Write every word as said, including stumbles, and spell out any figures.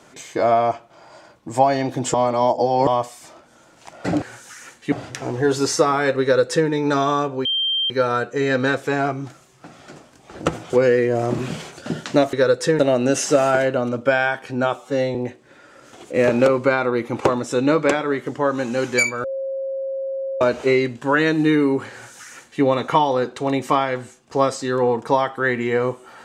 uh, volume control on or off. Um, here's the side. We got a tuning knob. We got A M F M. Way um, nothing. We got a tuning on this side. On the back, nothing, and no battery compartment. So no battery compartment, no dimmer. But a brand new, if you want to call it, twenty-five plus year old clock radio.